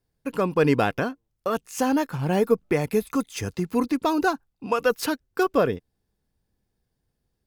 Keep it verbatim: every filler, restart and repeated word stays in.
कम्पनीबाट अचानक हराएको प्याकेजको क्षतिपूर्ति पाउँदा म त छक्क परेँ।